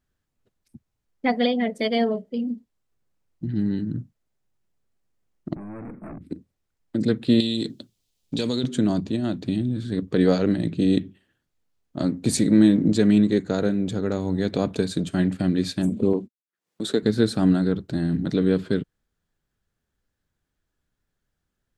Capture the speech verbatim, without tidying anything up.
झगड़े हर जगह होते हैं। हम्म। और आप- मतलब कि जब अगर चुनौतियां आती हैं जैसे परिवार में कि अ, किसी में जमीन के कारण झगड़ा हो गया, तो आप जैसे जॉइंट फैमिली से हैं तो उसका कैसे सामना करते हैं, मतलब या फिर